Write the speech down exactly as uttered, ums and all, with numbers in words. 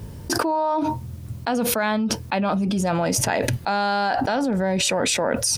He's cool as a friend. I don't think he's Emily's type. Uh, those are very short shorts.